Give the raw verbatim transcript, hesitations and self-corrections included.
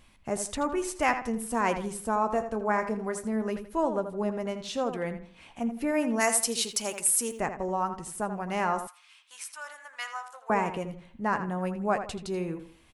As Toby stepped inside, he saw that the wagon was nearly full of women and children, and fearing lest he should take a seat that belonged to someone else, he stood in the middle of the wagon, not knowing what to do.